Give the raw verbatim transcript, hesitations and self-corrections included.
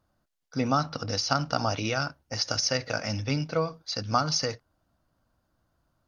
Klimato de Santa Maria estas seka en vintro, sed malseka.